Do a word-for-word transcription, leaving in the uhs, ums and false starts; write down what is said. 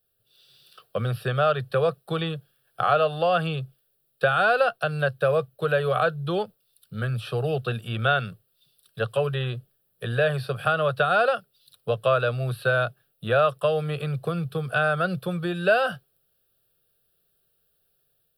ومن ثمار التوكل على الله تعالى أن التوكل يعد من شروط الإيمان، لقول الله سبحانه وتعالى: وقال موسى يا قوم إن كنتم آمنتم بالله